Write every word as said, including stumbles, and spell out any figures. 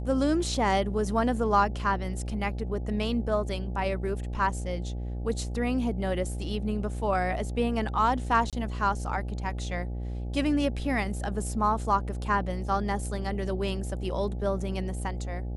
The loom shed was one of the log cabins connected with the main building by a roofed passage, which Thring had noticed the evening before as being an odd fashion of house architecture, giving the appearance of a small flock of cabins all nestling under the wings of the old building in the center.